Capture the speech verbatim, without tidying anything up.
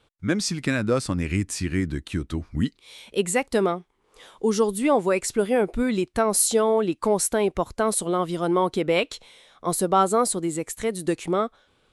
Même si le Canada s'en est retiré de Kyoto, oui. Exactement. Aujourd'hui, on va explorer un peu les tensions, les constats importants sur l'environnement au Québec, en se basant sur des extraits du document